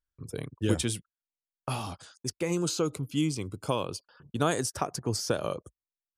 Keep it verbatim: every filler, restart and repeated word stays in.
thing, yeah. which is ah, oh, this game was so confusing because United's tactical setup